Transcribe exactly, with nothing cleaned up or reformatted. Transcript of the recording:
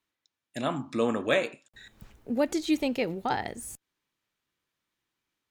And I'm blown away. What did you think it was?